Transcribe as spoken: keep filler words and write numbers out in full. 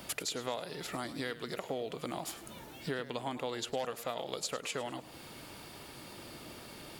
to survive, right? You're able to get a hold of enough. You're able to hunt all these waterfowl that start showing up.